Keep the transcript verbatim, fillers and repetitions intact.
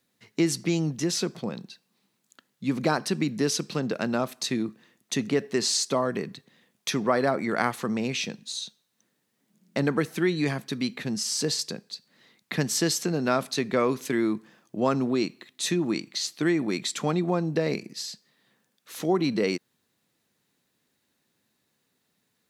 is being disciplined. You've got to be disciplined enough to, to get this started, to write out your affirmations. And number three, you have to be consistent. Consistent enough to go through one week, two weeks, three weeks, twenty-one days, forty days.